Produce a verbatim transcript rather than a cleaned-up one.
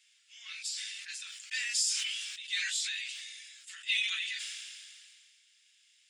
Ones has the best beginner say for anybody.